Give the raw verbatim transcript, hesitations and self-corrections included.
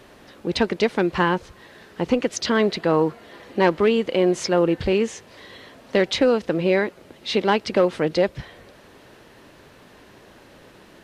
We took a different path. I think it's time to go. Now breathe in slowly, please. There are two of them here. She'd like to go for a dip.